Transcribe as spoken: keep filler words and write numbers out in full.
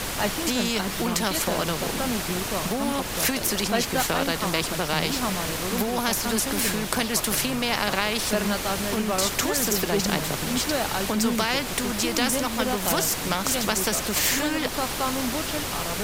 die Unterforderung. Wo fühlst du dich nicht gefördert, in welchem Bereich? Wo hast du das Gefühl, könntest du viel mehr erreichen und tust es vielleicht einfach nicht? Und sobald du dir das nochmal bewusst machst, was das Gefühl